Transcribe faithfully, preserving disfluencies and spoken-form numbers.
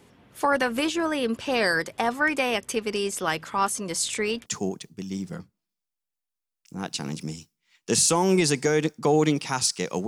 For the visually impaired, everyday activities like crossing the street taught believer. That challenged me. The song is a golden casket.